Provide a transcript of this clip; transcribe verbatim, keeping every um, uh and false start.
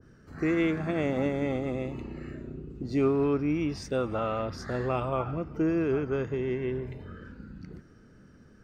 हैं जोरी सदा सलामत रहे।